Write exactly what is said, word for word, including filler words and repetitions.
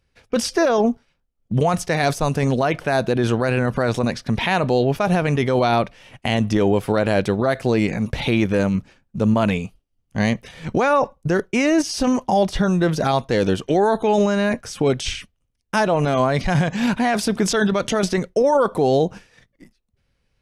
but still wants to have something like that that is Red Hat Enterprise Linux compatible without having to go out and deal with Red Hat directly and pay them the money, right? Well, there is some alternatives out there. There's Oracle Linux, which I don't know. I, I have some concerns about trusting Oracle